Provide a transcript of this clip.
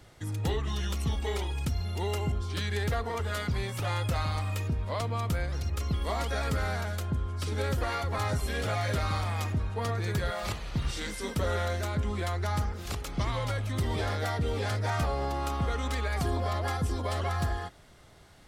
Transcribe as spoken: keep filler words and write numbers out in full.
Go to YouTube, oh, she did not go there, Miss Santa. Oh, my man, what a man. She did not pass it like that. What a girl, she's super. Do yanga, she gon' make you do yanga, do yanga. Oh, better be like Subaba, Subaba.